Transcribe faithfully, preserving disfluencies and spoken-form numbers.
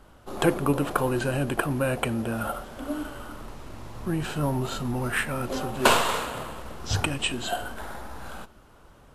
Technical difficulties, I had to come back and uh, refilm some more shots of the sketches.